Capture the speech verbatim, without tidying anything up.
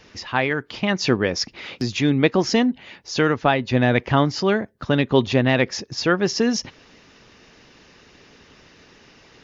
higher cancer risk. This is June Mickelson, certified genetic counselor, clinical genetics services.